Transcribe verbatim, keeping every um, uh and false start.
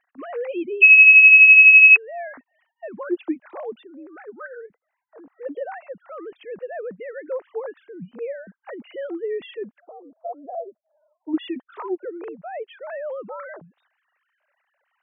My lady, I once recalled to me my word, and said that I had promised her that I would never go forth from here until there should come some knight who should conquer me by trial of arms.